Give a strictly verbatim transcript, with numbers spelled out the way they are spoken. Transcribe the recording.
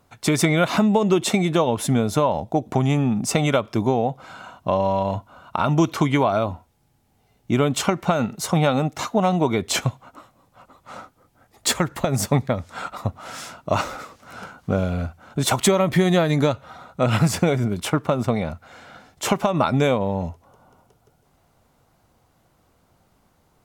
제 생일을 한 번도 챙긴 적 없으면서 꼭 본인 생일 앞두고 어, 안부톡이 와요. 이런 철판 성향은 타고난 거겠죠. 철판 성향. 아, 네. 적절한 표현이 아닌가라는 생각이 듭니다. 철판 성향. 철판 맞네요.